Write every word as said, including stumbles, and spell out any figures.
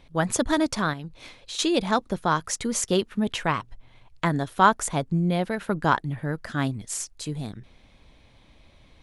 Once upon a time, she had helped the fox to escape from a trap, and the fox had never forgotten her kindness to him.